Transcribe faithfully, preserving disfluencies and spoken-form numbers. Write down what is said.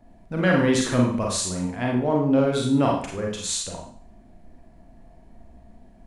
The memories come bustling, and one knows not where to stop.